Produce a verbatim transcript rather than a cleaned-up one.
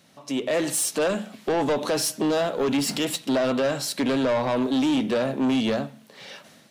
De eldste, overprestene og de skriftlærde skulle la ham lide mye.